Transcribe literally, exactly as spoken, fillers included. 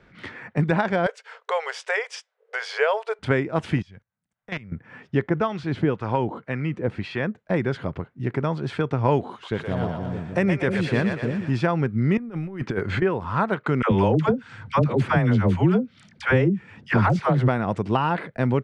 En daaruit komen steeds dezelfde twee adviezen. één. Je cadans is veel te hoog en niet efficiënt. Hé, hey, dat is grappig. Je cadans is veel te hoog, zegt hij. Ja, ja, ja. En niet en efficiënt. efficiënt. Je zou met minder moeite veel harder kunnen lopen, wat ook fijner zou voelen. Twee. Je hartslag is bijna altijd laag en wordt